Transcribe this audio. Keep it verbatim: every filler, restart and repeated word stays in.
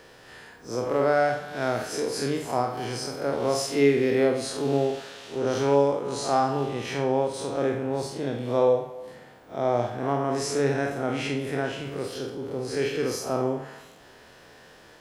Za prvé chci ocenit fakt, že se v té oblasti vědy a výzkumu podařilo dosáhnout něčeho, co tady v minulosti nebývalo. Nemám na mysli hned navýšení finančních prostředků, k tomu se ještě dostanu,